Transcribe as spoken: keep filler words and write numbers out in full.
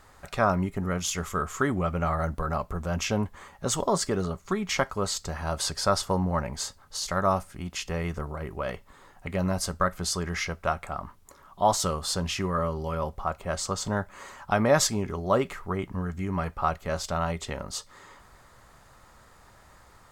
dot com, you can register for a free webinar on burnout prevention, as well as get us a free checklist to have successful mornings. Start off each day the right way. Again, that's at breakfast leadership dot com. Also, since you are a loyal podcast listener, I'm asking you to like, rate, and review my podcast on iTunes.